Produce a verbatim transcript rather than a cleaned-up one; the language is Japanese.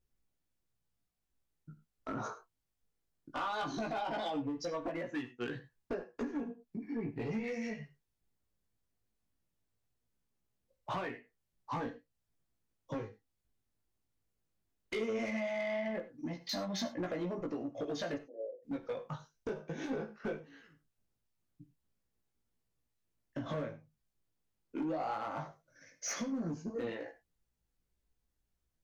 あの、ああ、めっちゃわかりやすいです。ええはい、はい、はい。ええめっちゃおしゃれ、なんか日本だとこうおしゃれですね。なんか、はい。うわー、そうなんですね。